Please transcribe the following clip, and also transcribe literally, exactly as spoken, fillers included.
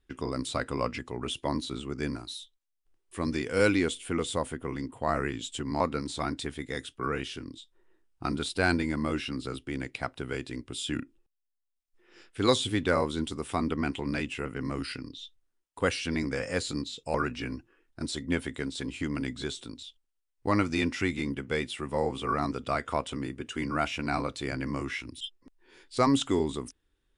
and psychological responses within us. From the earliest philosophical inquiries to modern scientific explorations, understanding emotions has been a captivating pursuit. Philosophy delves into the fundamental nature of emotions, questioning their essence, origin, and significance in human existence. One of the intriguing debates revolves around the dichotomy between rationality and emotions. Some schools of